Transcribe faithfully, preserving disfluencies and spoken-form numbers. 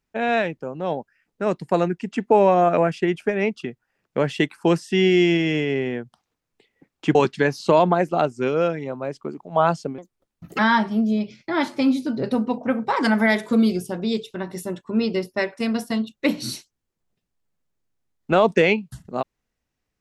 É, então, não. Não, eu tô falando que, tipo, eu achei diferente. Eu achei que fosse, tipo, tivesse só mais lasanha, mais coisa com massa mesmo. Ah, entendi. Não, acho que tem de tudo. Eu tô um pouco preocupada, na verdade, comigo, sabia? Tipo, na questão de comida, eu espero que tenha bastante peixe. Não, tem.